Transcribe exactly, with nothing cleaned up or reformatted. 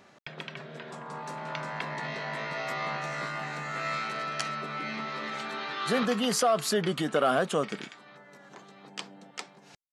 जिंदगी सांप सीढ़ी की तरह है चौधरी।